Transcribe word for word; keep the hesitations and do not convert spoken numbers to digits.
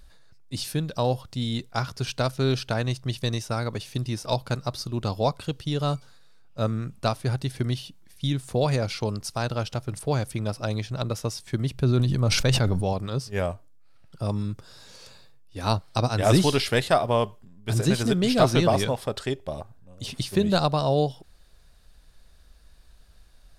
Ich finde auch, die achte Staffel steinigt mich, wenn ich sage, aber ich finde, die ist auch kein absoluter Rohrkrepierer. Ähm, dafür hat die für mich viel vorher schon, zwei, drei Staffeln vorher fing das eigentlich schon an, dass das für mich persönlich immer schwächer geworden ist. Ja. Ähm, ja, aber an ja, sich... Ja, es wurde schwächer, aber bis Ende der siebten Staffel war es noch vertretbar. Ich, ich finde mich. aber auch,